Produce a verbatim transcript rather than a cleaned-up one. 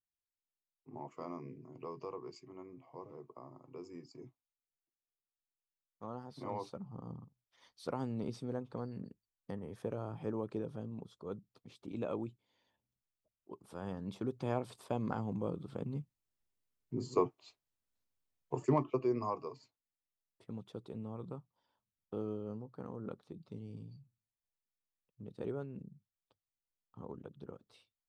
ما هو فعلا لو ضرب اي سي ميلان الحوار هيبقى لذيذ يعني. انا حاسس ان هو الصراحه الصراحه ان اي سي ميلان كمان يعني فرقه حلوه كده فاهم، وسكواد مش تقيله قوي، فيعني انشيلوتي هيعرف يتفاهم معاهم برضه فاهمني. بالظبط. هو في ماتشات ايه النهارده اصلا؟ في ماتشات إيه النهارده؟ أه ممكن اقول لك تديني، ان تقريبا هقول لك دلوقتي.